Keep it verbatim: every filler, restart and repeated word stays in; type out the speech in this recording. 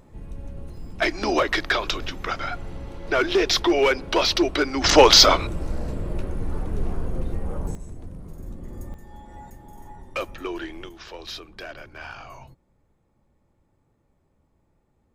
I knew I could count on you, brother. Now let's go and bust open New Folsom. Uploading New Folsom data now.